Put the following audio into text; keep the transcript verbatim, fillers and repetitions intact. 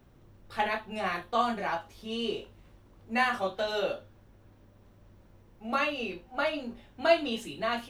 พนักงานต้อนรับที่หน้าเคาน์เตอร์ไม่ไม่ไม่มีสีหน้าที่